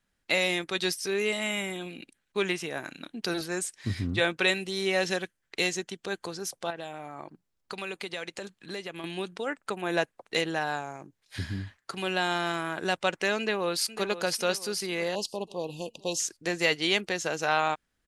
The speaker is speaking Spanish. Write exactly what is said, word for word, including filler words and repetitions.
Eh, pues yo estudié publicidad, ¿no? Entonces Ujú. yo aprendí a hacer ese tipo de cosas para, como lo que ya ahorita le llaman mood board, como la, el la, Ujú. como la, la parte donde vos colocas todas tus ideas para poder, ge- pues desde allí empezás a